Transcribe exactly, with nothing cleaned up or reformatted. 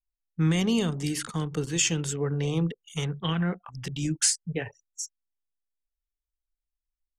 Many of these compositions were named in honor of the Duke's guests.